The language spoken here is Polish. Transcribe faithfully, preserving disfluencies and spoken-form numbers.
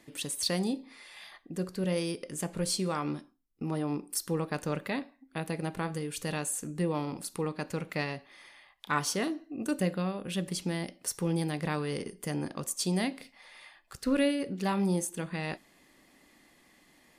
przestrzeni, do której zaprosiłam moją współlokatorkę, a tak naprawdę już teraz byłą współlokatorkę Asię, do tego, żebyśmy wspólnie nagrały ten odcinek, który dla mnie jest trochę